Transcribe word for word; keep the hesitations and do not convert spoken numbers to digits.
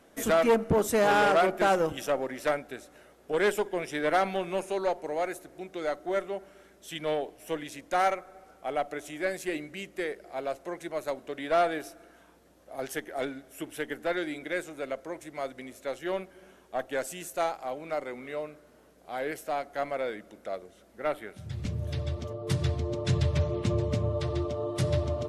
Su tiempo se ha agotado. Y saborizantes. Por eso consideramos no solo aprobar este punto de acuerdo, sino solicitar a la Presidencia invite a las próximas autoridades, al, al subsecretario de Ingresos de la próxima administración, a que asista a una reunión a esta Cámara de Diputados. Gracias.